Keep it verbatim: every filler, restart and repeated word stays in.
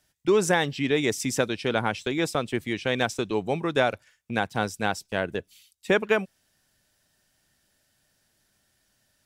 دو زنجیره سیصد و چهل و هشت تایی سانتریفیوژهای نسل دوم رو در نطنز نصب کرده. طبق